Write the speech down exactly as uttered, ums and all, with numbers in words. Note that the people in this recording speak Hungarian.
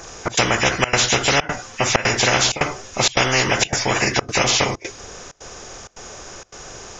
A szemeket meresztette rá, a fejét rázta, aztán németre fordította a szót.